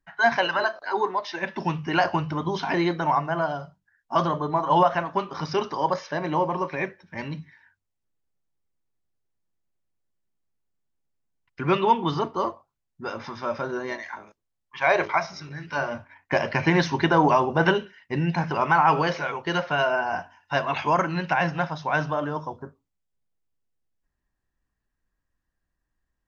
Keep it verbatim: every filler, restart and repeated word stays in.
انا خلي بالك اول ماتش لعبته كنت، لا كنت بدوس عادي جدا وعمال اضرب بالمضرب. هو كان كنت خسرت اه، بس فاهم اللي هو برضك لعبت، فاهمني. في البينج بونج بالظبط اه. ب- ف ف ف يعني مش عارف، حاسس ان انت ك- كتنس وكده، او أو بدل ان انت هتبقى ملعب واسع وكده، ف فهيبقى الحوار ان انت عايز نفس وعايز بقى لياقه وكده.